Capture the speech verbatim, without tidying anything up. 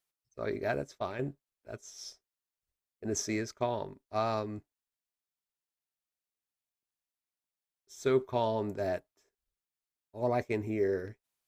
That's all you got. That's fine. That's and the sea is calm. Um, so calm that all I can hear